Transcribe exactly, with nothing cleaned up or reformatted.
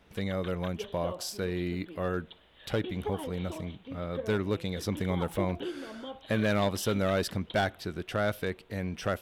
thing out of their lunchbox. They are typing, hopefully nothing, uh, they're looking at something on their phone, and then all of a sudden their eyes come back to the traffic, and traffic